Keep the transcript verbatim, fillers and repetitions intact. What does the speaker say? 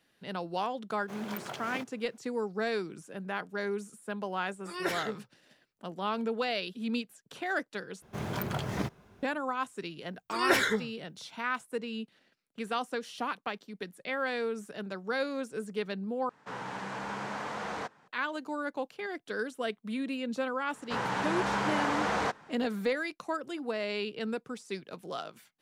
in a walled garden. He's trying to get to a rose, and that rose symbolizes love. Along the way, he meets characters, generosity and honesty and chastity. He's also shot by Cupid's arrows, and the rose is given more allegorical characters like beauty and generosity coach him in a very courtly way in the pursuit of love.